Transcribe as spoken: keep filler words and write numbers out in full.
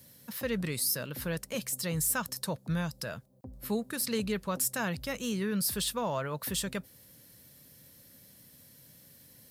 för i Bryssel för ett extrainsatt toppmöte. Fokus ligger på att stärka E U:s försvar och försöka